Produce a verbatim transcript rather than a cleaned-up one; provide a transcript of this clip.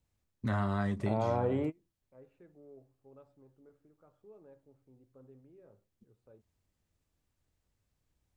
Ah, entendi. Aí, aí chegou, foi o nascimento do meu filho caçula, né? Com o fim de pandemia, eu saí